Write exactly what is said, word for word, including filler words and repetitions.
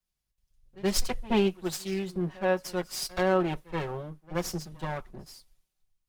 This technique was used in Herzog's earlier film "Lessons of Darkness".